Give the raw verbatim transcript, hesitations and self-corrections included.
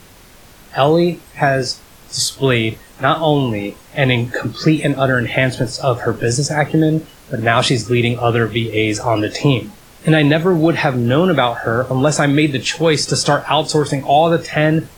Ellie has displayed not only an in complete and utter enhancements of her business acumen, but now she's leading other V As on the team. And I never would have known about her unless I made the choice to start outsourcing all the ten